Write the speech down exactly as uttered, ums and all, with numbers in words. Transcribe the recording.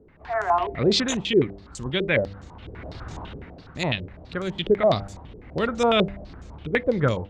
At least she didn't shoot, so we're good there. Man, can't believe she took off. Where did the, the victim go?